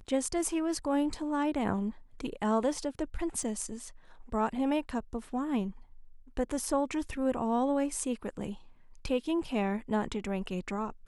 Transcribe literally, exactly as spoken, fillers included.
Just as he was going to lie down, the eldest of the princesses brought him a cup of wine, but the soldier threw it all away secretly, taking care not to drink a drop.